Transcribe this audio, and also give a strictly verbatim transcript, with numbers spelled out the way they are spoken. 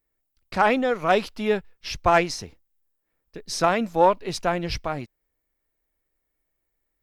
Keiner reicht dir Speise. Sein Wort ist deine Speise.